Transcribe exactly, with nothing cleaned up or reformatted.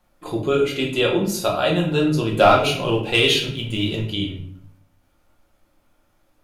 Gruppe steht der uns vereinenden solidarischen europäischen Idee entgegen.